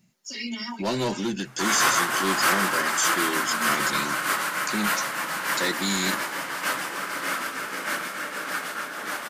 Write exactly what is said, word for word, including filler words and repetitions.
One of Looted Pieces includes Homebreak Schools magazine, Clint Tabee,